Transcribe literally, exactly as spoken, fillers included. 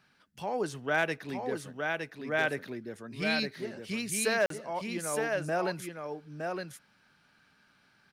Paul was radically Paul different. Was radically, radically different. different. He, radically yeah. different. He, he says, he, all, he you know, says, melon, you know, melon.